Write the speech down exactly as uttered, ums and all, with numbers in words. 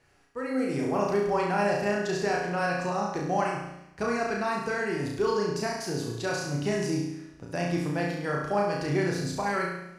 Bernie Radio, one oh three point nine F M, just after nine o'clock. Good morning. Coming up at nine thirty is Building Texas with Justin McKenzie. But thank you for making your appointment to hear this inspiring